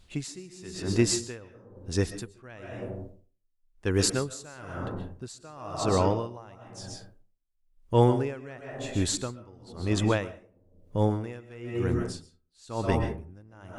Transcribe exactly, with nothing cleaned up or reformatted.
He ceases and is still, as if to pray. There is no sound, the stars are all alight. Only a wretch who stumbles on his way, only a vagrant sobbing in the night.